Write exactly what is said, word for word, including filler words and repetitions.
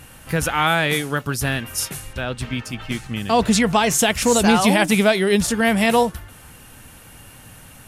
Because I represent the L G B T Q community. Oh, because you're bisexual? That so? means you have to give out your Instagram handle?